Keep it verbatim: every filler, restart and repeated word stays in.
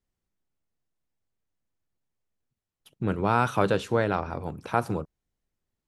เหมือนว่าเขาจะช่วยเราครับผมถ้าสมมติ